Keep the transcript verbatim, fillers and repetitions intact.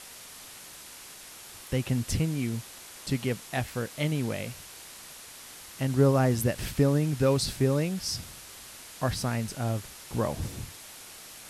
they continue to give effort anyway and realize that feeling those feelings are signs of growth.